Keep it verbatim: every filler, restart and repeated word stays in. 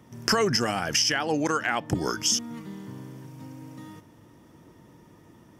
ProDrive shallow water outboards.